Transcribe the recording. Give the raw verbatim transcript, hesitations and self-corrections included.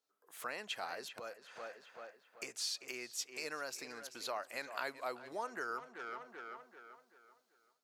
franchise, but it's it's interesting and it's bizarre. And I, I wonder